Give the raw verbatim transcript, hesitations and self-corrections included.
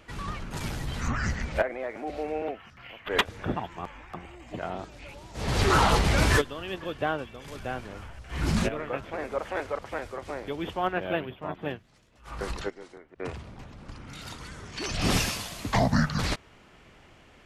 Agni, Agni, move, move, move. Okay. Oh, man. Yeah. So don't even go down there, don't go down there. Yeah, go, go to flame, go to flame, go to flame, go to flame. Yo, we spawn at yeah, flame, we spawn at flame. Good, good, good, good, good.